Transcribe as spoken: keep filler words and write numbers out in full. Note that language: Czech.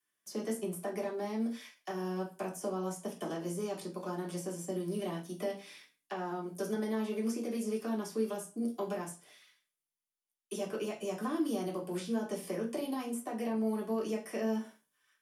Pracujete s Instagramem, pracovala jste v televizi a předpokládám, že se zase do ní vrátíte. To znamená, že vy musíte být zvyklá na svůj vlastní obraz. Jak, jak, jak vám je? Nebo používáte filtry na Instagramu? Nebo jak,